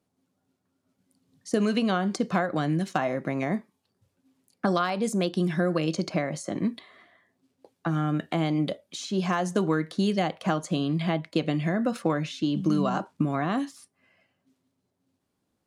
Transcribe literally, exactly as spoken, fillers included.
So moving on to part one, the Firebringer. Alide is making her way to Terrasen, um, and she has the word key that Keltaine had given her before she blew up Morath.